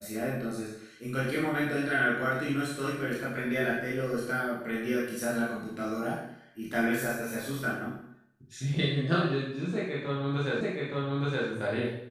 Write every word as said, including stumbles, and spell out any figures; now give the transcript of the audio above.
Entonces, en cualquier momento entran al cuarto y no estoy, pero está prendida la tele o está prendida quizás la computadora y tal vez hasta se asustan, ¿no? Sí, no, yo yo sé que todo el mundo se sé que todo el mundo se asustaría.